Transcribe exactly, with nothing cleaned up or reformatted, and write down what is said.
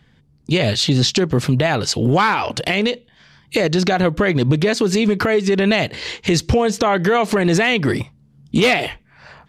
Yeah, she's a stripper from Dallas. Wild, ain't it? Yeah, just got her pregnant. But guess what's even crazier than that? His porn star girlfriend is angry. Yeah.